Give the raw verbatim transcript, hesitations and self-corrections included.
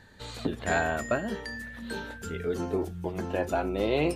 Sudah apa? Untuk pengecatannya